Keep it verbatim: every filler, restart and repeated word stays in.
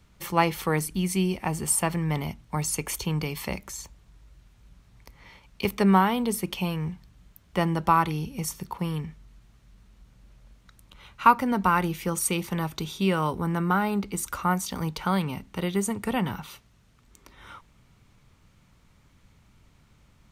life for as easy as a seven-minute or sixteen-day fix. If the mind is the king, then the body is the queen. How can the body feel safe enough to heal when the mind is constantly telling it that it isn't good enough?